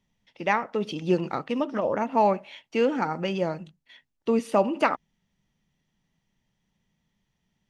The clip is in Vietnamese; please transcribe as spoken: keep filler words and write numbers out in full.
Thì đó, tôi chỉ dừng ở cái mức độ đó thôi. Chứ hả bây giờ tôi sống chọn